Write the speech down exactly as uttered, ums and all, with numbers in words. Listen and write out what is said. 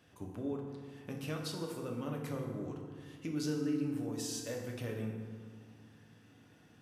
Board and councillor for the Manukau ward. He was a leading voice advocating